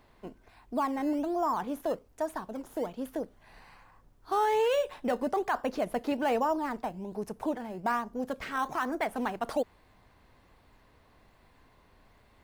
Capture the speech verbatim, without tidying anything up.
วันนั้นมึงต้องหล่อที่สุดเจ้าสาวก็ต้องสวยที่สุดเฮ้ยเดี๋ยวกูต้องกลับไปเขียนสคริปต์เลยว่างานแต่งมึงกูจะพูดอะไรบ้างกูจะท้าความตั้งแต่สมัยประถม